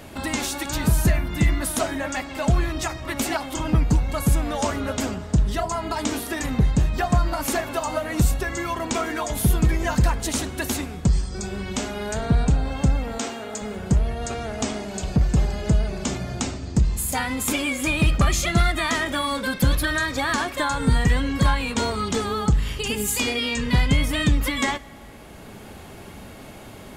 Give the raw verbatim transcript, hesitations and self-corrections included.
Değişti ki sevdiğimi söylemekle, oyuncak ve tiyatronun kuklasını oynadım. Yalandan yüzlerin, yalandan sevdaları, istemiyorum böyle olsun, dünya kaç çeşittesin. Sensizlik başıma dert oldu, tutunacak dallarım kayboldu. Hislerimden üzüntüden